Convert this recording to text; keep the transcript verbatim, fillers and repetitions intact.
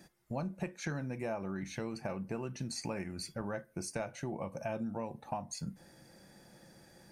One picture in the gallery shows how diligent slaves erect the statue of Admiral Thompson.